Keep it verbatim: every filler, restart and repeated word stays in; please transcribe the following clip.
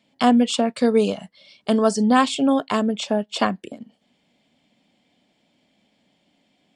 amateur career and was a national amateur champion.